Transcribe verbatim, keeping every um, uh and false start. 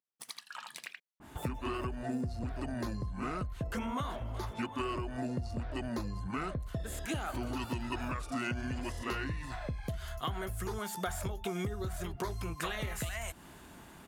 You better move with the movement. Come on. You better move with the movement. Let's go. The rhythm, the master, and you a slave. I'm influenced by smoking mirrors and broken glass.